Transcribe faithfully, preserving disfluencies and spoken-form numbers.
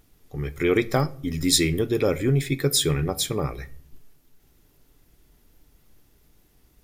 Come priorità il disegno della riunificazione nazionale.